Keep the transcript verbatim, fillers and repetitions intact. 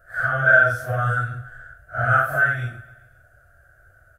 Combat is fun. I'm not finding